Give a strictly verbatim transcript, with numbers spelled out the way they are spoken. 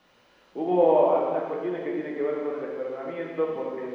Hubo algunas cuestiones que tienen que ver con el esperonamiento, porque